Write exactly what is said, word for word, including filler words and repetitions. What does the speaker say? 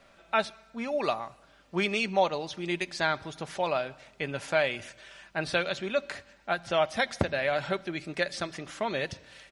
as we all are. We need models, we need examples to follow in the faith. And so as we look at our text today, I hope that we can get something from it